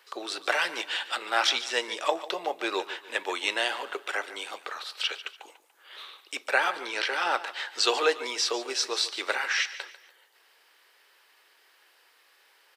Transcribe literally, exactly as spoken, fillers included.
zbraň a nařízení automobilu nebo jiného dopravního prostředku. I právní řád zohlední souvislosti vražd.